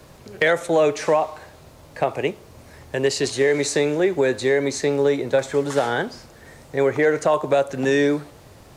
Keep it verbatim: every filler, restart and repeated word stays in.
Airflow Truck Company. And this is Jeremy Singley with Jeremy Singley Industrial Designs. And we're here to talk about the new